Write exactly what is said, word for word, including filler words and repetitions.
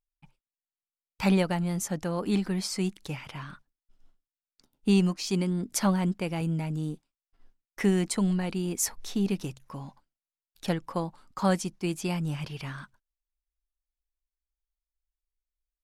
달려가면서도 읽을 수 있게 하라. 이 묵시는 정한 때가 있나니 그 종말이 속히 이르겠고 결코 거짓되지 아니하리라.